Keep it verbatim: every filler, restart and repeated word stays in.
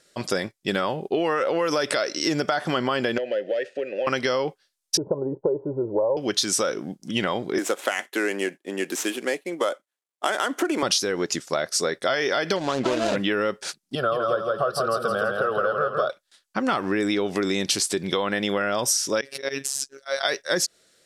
something, you know, or or like uh, in the back of my mind, I know my wife wouldn't want to go to some of these places as well, which is like, you know, is a factor in your in your decision making. But I, I'm pretty much there with you, Flex. Like I, I don't mind going around Europe, you know, you know like, like parts, parts of North, North America, America or whatever, whatever, but I'm not really overly interested in going anywhere else. Like it's I, I